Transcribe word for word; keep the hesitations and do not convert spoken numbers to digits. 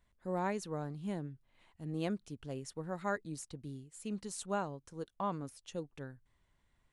Her eyes were on him, and the empty place where her heart used to be seemed to swell till it almost choked her.